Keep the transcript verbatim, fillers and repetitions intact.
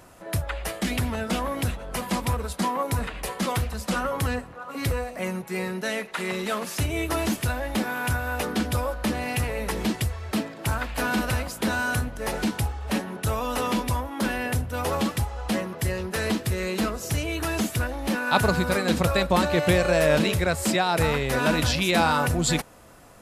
Dime dónde, por favor responde, contéstame, yeah. Entiende que yo sigo extrañándote a cada instante, en todo momento. Entiende che io sigo extrañando. Approfitterei nel frattempo anche per ringraziare la regia musicale.